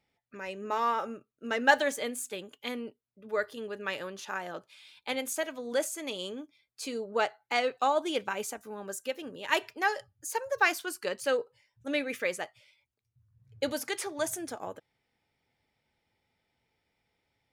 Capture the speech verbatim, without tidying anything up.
my mom, my mother's instinct and working with my own child. And instead of listening to what all the advice everyone was giving me, I now some of the advice was good. So let me rephrase that. It was good to listen to all the